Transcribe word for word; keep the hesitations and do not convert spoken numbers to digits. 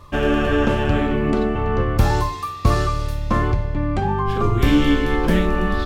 Shall we drink